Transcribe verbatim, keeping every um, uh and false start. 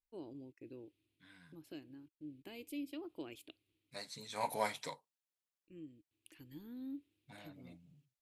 とは思うけど、うん、まあそうやな、うん、第一印象は怖い人。第一印象は怖い人。うん、かな、多分。うん